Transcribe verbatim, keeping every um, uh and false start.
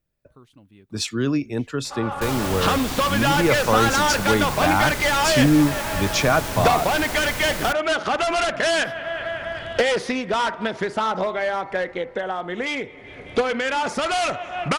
this really interesting thing where media finds its way back to the chat pod.